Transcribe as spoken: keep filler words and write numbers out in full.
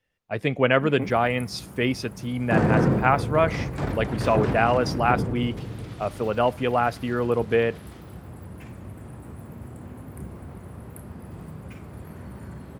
I think whenever the Giants face a team that has a pass rush, like we saw with Dallas last week, uh, Philadelphia last year a little bit.